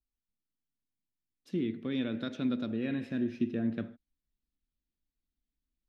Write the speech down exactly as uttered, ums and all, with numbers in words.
Sì, poi in realtà ci è andata bene, siamo riusciti anche a